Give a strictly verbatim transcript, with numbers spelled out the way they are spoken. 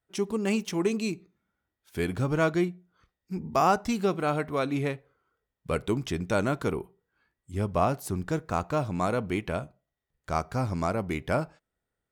बच्चों को नहीं छोड़ेंगी। फिर घबरा गई। बात ही घबराहट वाली है, पर तुम चिंता ना करो। यह बात सुनकर काका हमारा बेटा काका हमारा बेटा